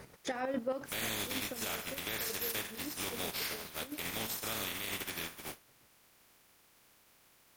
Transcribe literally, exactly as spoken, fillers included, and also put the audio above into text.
Travel bugs Già, diverse lo mostrano, ma che mostrano i membri del gruppo.